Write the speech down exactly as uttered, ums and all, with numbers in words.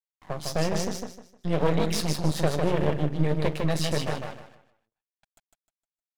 française, les reliques sont conservées à la Bibliothèque nationale.